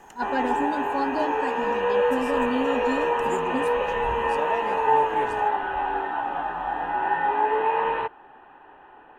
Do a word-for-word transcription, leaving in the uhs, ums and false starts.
Aparece en el fondo del cañón del juego Neo Geo.